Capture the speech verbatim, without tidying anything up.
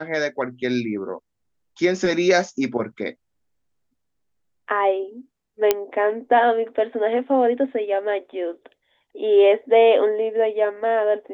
de cualquier libro, ¿quién serías y por qué? Ay, me encanta. Mi personaje favorito se llama Jude y es de un libro llamado El